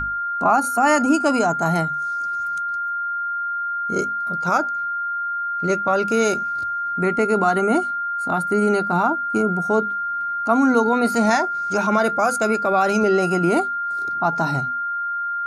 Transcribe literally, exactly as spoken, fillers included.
पास शायद ही कभी आता है। ये अर्थात लेखपाल के बेटे के बारे में शास्त्री जी ने कहा कि बहुत कम उन लोगों में से है जो हमारे पास कभी कभार ही मिलने के लिए आता है।